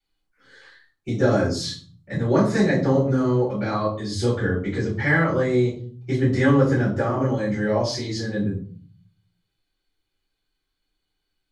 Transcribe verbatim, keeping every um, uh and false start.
He does. And the one thing I don't know about is Zucker because apparently he's been dealing with an abdominal injury all season and